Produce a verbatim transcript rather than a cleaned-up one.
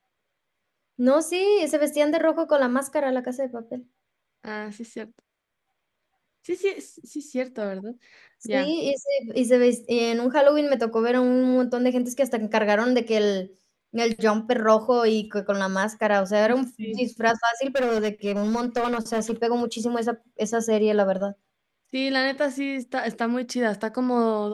No, sí, se vestían de rojo con la máscara, La Casa de Papel. Ah, sí, es cierto. Sí, sí, es- sí, es cierto, ¿verdad? Sí, Ya. y se, y se ves- y en un Halloween me tocó ver a un montón de gentes que hasta encargaron de que el, el jumper rojo y que con la máscara, o sea, era un Sí. disfraz fácil, pero de que un montón, o sea, sí pegó muchísimo esa, esa serie, la verdad. Sí, la neta sí está, está muy chida. Está como